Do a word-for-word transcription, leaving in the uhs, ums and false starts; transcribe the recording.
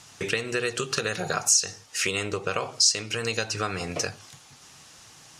prendere tutte le ragazze, finendo però sempre negativamente.